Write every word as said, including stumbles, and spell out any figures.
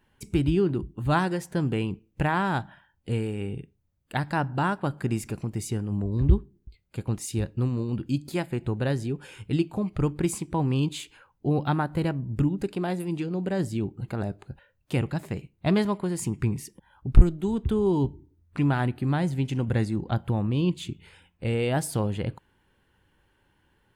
Nesse período, Vargas também, para é, acabar com a crise que acontecia no mundo, que acontecia no mundo e que afetou o Brasil, ele comprou principalmente o, a matéria bruta que mais vendia no Brasil naquela época, que era o café. É a mesma coisa assim, pensa. O produto primário que mais vende no Brasil atualmente é a soja. É